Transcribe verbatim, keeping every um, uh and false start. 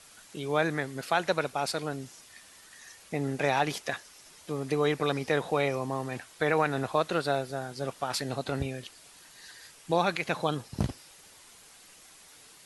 Igual me, me falta para pasarlo en, en realista. Du- Debo ir por la mitad del juego, más o menos. Pero bueno, en los otros ya, ya, ya los pasé en los otros niveles. ¿Vos a qué estás jugando?